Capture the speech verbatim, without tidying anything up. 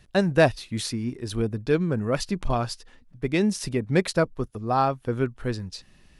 And that, you see, is where the dim and rusty past begins to get mixed up with the live, vivid present.